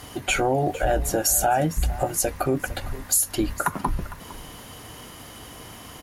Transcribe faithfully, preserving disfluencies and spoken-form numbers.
It rolls at the size of the cooked steak.